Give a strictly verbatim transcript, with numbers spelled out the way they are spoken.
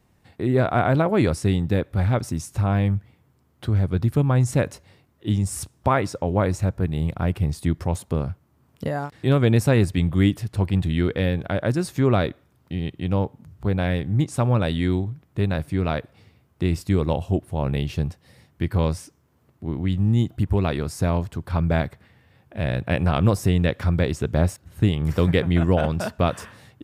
Yeah, I, I like what you're saying, that perhaps it's time to have a different mindset. In spite of what is happening, I can still prosper. Yeah. You know, Vanessa, it's been great talking to you. And I, I just feel like, you, you know, when I meet someone like you, then I feel like there's still a lot of hope for our nation, because we, we need people like yourself to come back. And, and now I'm not saying that comeback is the best thing, don't get me wrong, but